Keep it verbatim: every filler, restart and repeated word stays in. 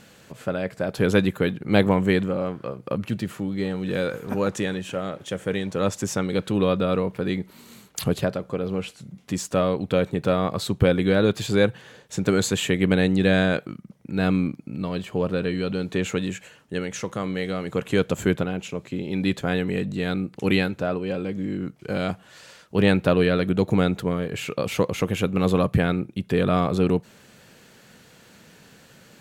a felek, tehát hogy az egyik, hogy meg van védve a, a, a Beautiful Game, ugye volt ilyen is a Ceferintől, azt hiszem, még a túloldalról pedig, hogy hát akkor ez most tiszta utat nyit a, a Superliga előtt, és azért szerintem összességében ennyire nem nagy horderejű a döntés, vagyis ugye még sokan még, amikor kijött a főtanácsnoki indítvány, ami egy ilyen orientáló jellegű uh, orientáló jellegű dokumentum, és a so, sok esetben az alapján ítél az Európa